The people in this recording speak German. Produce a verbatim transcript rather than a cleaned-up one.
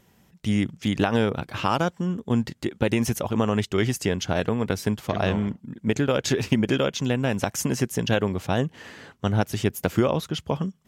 die wie lange haderten und die, bei denen es jetzt auch immer noch nicht durch ist, die Entscheidung. Und das sind vor genau. allem mitteldeutsche, die mitteldeutschen Länder. In Sachsen ist jetzt die Entscheidung gefallen. Man hat sich jetzt dafür ausgesprochen.